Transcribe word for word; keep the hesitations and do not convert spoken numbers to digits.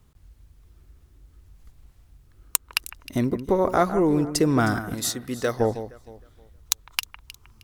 Mbepɔ ahorow ntam a nsu bi da hɔ.